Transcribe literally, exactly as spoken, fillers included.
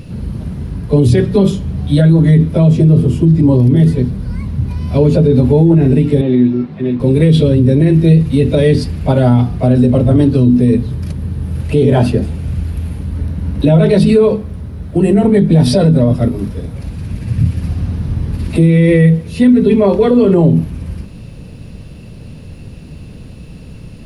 conceptos y algo que he estado haciendo estos últimos dos meses. A vos ya te tocó una, Enrique, en el, en el Congreso de Intendentes, y esta es para, para el departamento de ustedes, que es gracias. La verdad que ha sido un enorme placer trabajar con ustedes. ¿Que siempre estuvimos de acuerdo? No.